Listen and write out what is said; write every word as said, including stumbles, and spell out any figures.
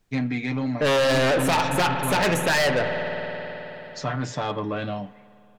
كان بيجي لهم آه صح صح صاحب السعادة. صاحب السعادة، الله ينور.